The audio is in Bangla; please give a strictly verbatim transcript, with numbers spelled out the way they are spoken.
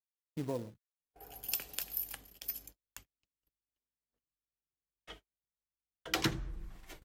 কি বল